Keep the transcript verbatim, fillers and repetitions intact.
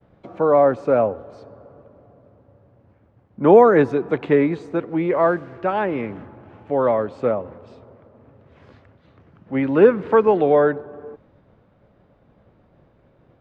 for ourselves. Nor is it the case that we are dying for ourselves. We live for the Lord